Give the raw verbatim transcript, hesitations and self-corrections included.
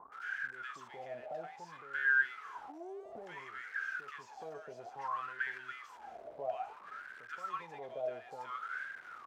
This weekend, Tyson Berry, baby, this is first as a Toronto Maple Leaf. But the funny thing about that is that